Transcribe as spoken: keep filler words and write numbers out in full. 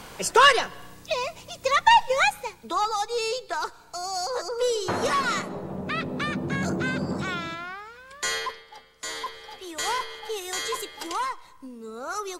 História? É, e trabalhosa. Dolorida. Oh. Pior. Pior? Eu disse pior? Não, eu